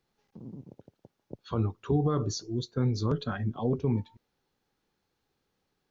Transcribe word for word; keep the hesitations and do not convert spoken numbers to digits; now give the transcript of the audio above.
Von Oktober bis Ostern sollte ein Auto mit